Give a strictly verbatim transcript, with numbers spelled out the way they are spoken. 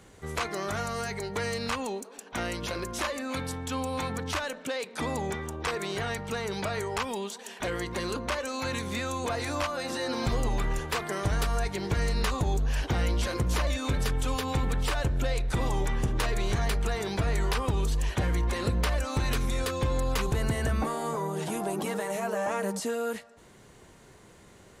Fuck around like I'm brand new. I ain't tryna tell you what to do, but try to play cool. Baby, I ain't playing by your rules. Everything look better with a view. Why you always in the mood? Fuck around like I'm brand new. I ain't tryna tell you what to do, but try to play cool. Baby, I ain't playing by your rules. Everything look better with a view. You been in the mood, you been giving hella attitude.